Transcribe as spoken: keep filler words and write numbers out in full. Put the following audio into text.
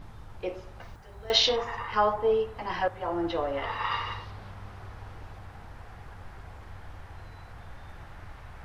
It's delicious, healthy, and I hope y'all enjoy it.